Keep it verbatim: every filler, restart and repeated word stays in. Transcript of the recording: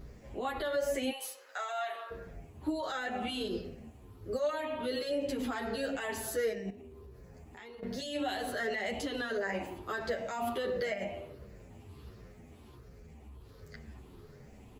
what our sins are, who are we, God willing to forgive our sin and give us an eternal life after, after death.